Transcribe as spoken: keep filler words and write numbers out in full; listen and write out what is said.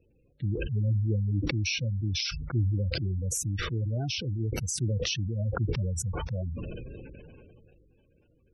legjelentősebb és közvetlen veszélyforrás, ezért a szövetség elkötelezetten